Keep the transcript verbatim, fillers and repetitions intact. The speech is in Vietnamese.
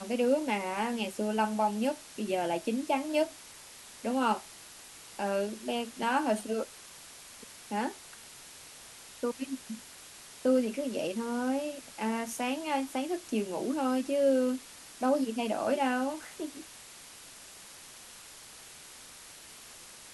cái đứa mà ngày xưa lông bông nhất bây giờ lại chín chắn nhất, đúng không? Ừ, đó hồi xưa hả? Tôi tôi thì cứ vậy thôi, à, sáng à, sáng thức chiều ngủ thôi chứ đâu có gì thay đổi đâu.